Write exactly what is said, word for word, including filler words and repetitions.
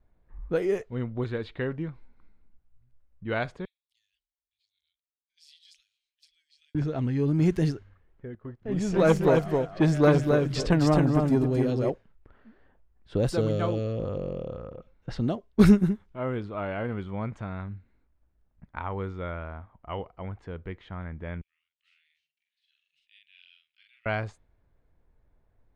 Like, it, I mean, was that she curved you? You asked her? I'm like, yo, let me hit that. She's like, yeah, quick, just left, left, bro. Just left, left. Just turn around and look the other way. I was like, oh. So that's a no. That's a no. I was, all right, I remember was one time. I was, uh, I, I went to Big Sean in Denver. Fast.